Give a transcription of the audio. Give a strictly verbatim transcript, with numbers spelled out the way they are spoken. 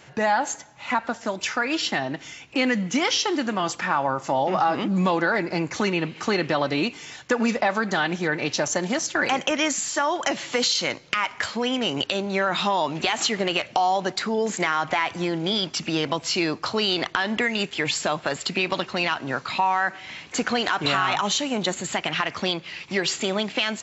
Best HEPA filtration, in addition to the most powerful mm-hmm. uh, motor and, and cleaning cleanability that we've ever done here in H S N history. And it is so efficient at cleaning in your home. Yes, you're going to get all the tools now that you need to be able to clean underneath your sofas, to be able to clean out in your car, to clean up yeah. high. I'll show you in just a second how to clean your ceiling fans.